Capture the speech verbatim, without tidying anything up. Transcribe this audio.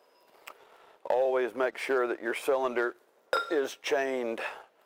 Always make sure that your cylinder is chained